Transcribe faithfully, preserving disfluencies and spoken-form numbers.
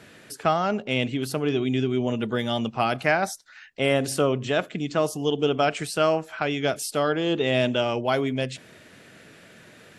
Con, and he was somebody that we knew that we wanted to bring on the podcast. And so, Jeff, can you tell us a little bit about yourself, how you got started, and uh, why we met you?